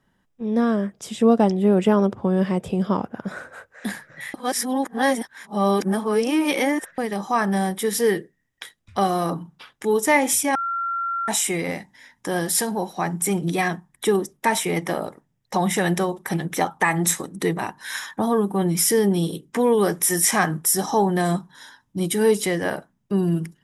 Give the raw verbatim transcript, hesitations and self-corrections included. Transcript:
那其实我感觉有这样的朋友还挺好的。我什么那呃，能回忆会的话呢，就是呃，不再像大学的生活环境一样，就大学的同学们都可能比较单纯，对吧？然后如果你是你步入了职场之后呢，你就会觉得，嗯。